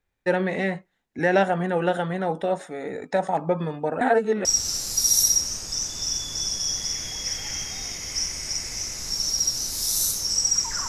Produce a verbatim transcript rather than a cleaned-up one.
رامي ايه، لا لغم هنا ولغم هنا، وتقف تقف على الباب من بره يعني كده.